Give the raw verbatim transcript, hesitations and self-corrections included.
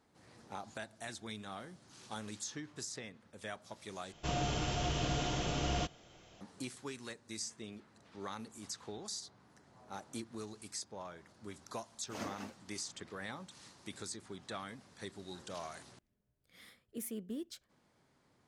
Uh, but as we know, only two percent of our population. If we let this thing run its course, uh, it will explode. We've got to run this to ground because if we don't, people will die. Isibich,